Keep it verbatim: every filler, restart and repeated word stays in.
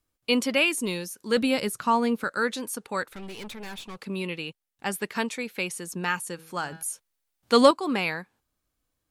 In today's news, Libya is calling for urgent support from the international community as the country faces massive floods. The local mayor,